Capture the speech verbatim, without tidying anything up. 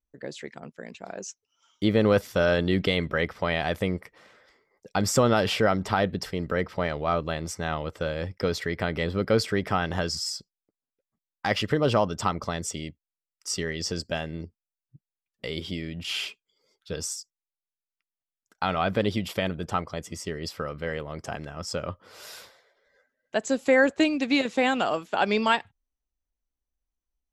Ghost Recon franchise. Even with the uh, new game Breakpoint, I think I'm still not sure. I'm tied between Breakpoint and Wildlands now with the uh, Ghost Recon games, but Ghost Recon has actually pretty much all the Tom Clancy series has been a huge, just I don't know. I've been a huge fan of the Tom Clancy series for a very long time now. So that's a fair thing to be a fan of. I mean, my